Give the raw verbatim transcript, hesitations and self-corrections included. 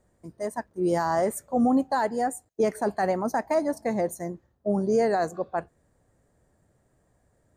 actividades comunitarias y exaltaremos a aquellos que ejercen un liderazgo particular.